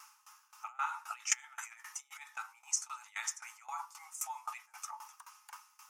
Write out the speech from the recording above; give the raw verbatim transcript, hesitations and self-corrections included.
Ra riceve direttive dal ministro degli esteri Joachim von Ribbentrop.